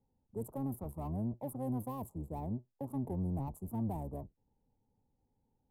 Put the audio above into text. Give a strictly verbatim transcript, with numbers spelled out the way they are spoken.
Dit kan een vervanging of renovatie zijn, of een combinatie van beide.